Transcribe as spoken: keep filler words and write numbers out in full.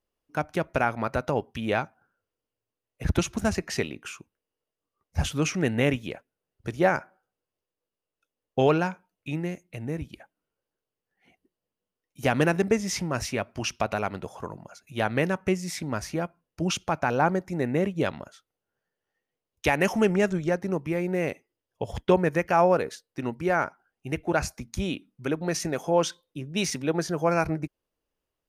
κάποια πράγματα τα οποία, εκτός που θα σε εξελίξουν, θα σου δώσουν ενέργεια. Παιδιά, όλα είναι ενέργεια. Για μένα δεν παίζει σημασία πού σπαταλάμε τον χρόνο μας. Για μένα παίζει σημασία πού σπαταλάμε την ενέργεια μας. Και αν έχουμε μια δουλειά την οποία είναι οκτώ με δέκα ώρες, την οποία είναι κουραστική, βλέπουμε συνεχώς ειδήσεις, βλέπουμε συνεχώς αρνητικά